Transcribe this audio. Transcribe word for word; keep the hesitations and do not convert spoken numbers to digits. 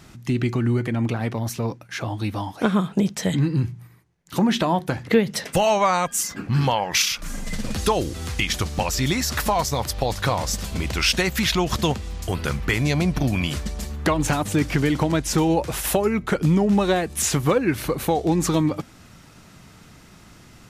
Die bin schauen am Gleibasler Charivari. Aha, nicht so. Mm-mm. Komm, wir starten. Gut. Vorwärts, Marsch! Hier ist der Basilisk-Fasnachts-Podcast mit der Steffi Schluchter und dem Benjamin Bruni. Ganz herzlich willkommen zur Folge Nummer zwölf von unserem